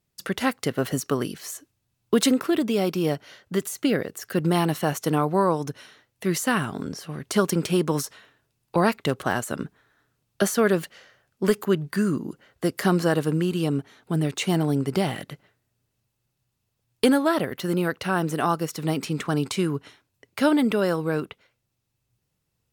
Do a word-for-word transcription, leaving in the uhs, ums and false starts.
protective of his beliefs, which included the idea that spirits could manifest in our world through sounds or tilting tables or ectoplasm, a sort of liquid goo that comes out of a medium when they're channeling the dead. In a letter to the New York Times in August of nineteen twenty-two, Conan Doyle wrote,